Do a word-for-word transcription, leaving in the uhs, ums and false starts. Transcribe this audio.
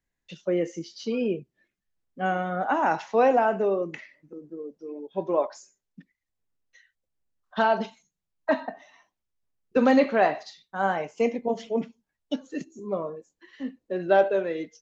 foi assistir... Uh, ah, foi lá do, do, do, do Roblox. Ah, do Minecraft. Ai, sempre confundo esses nomes. Exatamente.